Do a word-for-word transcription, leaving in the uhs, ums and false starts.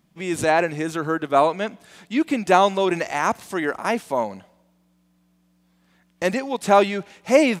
is at in his or her development, you can download an app for your iPhone. And it will tell you, hey,